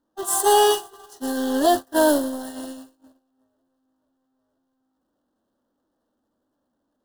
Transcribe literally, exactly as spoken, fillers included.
I say to look away.